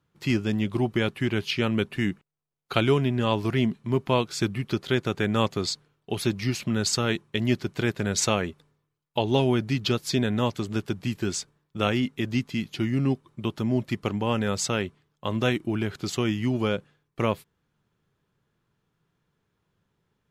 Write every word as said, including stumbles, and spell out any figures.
ti dhe një grupi atyre që janë me ty, kaloni në adhurim më pak se dy të tretat e natës, ose gjysmën e saj e një të tretën e saj. Allahu e di gjatësinë e natës dhe të ditës, dhe ai e diti që ju nuk do të mund t'i përmbani asaj, andaj u lehtësoi juve, pra